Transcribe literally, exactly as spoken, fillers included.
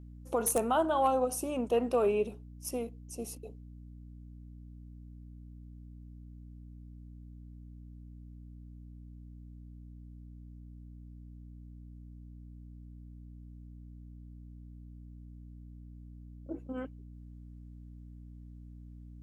por semana o algo así intento ir. Sí, sí, sí. Ujú.